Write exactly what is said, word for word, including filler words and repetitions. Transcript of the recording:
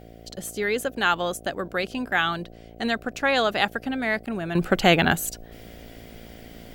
a series of novels that were breaking ground in their portrayal of African American women protagonists.